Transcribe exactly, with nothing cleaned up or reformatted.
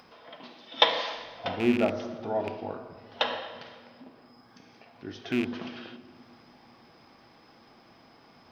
I believe that's the throttle port. There's two.